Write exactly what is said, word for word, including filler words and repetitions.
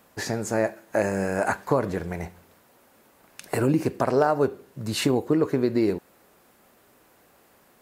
senza eh, accorgermene. Ero lì che parlavo e dicevo quello che vedevo.